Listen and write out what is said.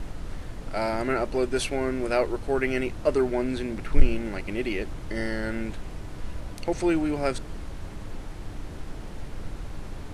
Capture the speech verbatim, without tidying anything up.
Uh, I'm going to upload this one without recording any other ones in between, like an idiot, and hopefully we will have